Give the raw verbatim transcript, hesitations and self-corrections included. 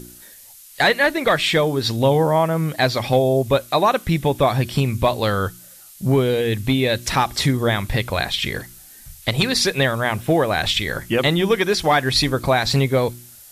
I, I think our show was lower on him as a whole, but a lot of people thought Hakeem Butler would be a top two round pick last year. And he was sitting there in round four last year. Yep. And you look at this wide receiver class and you go,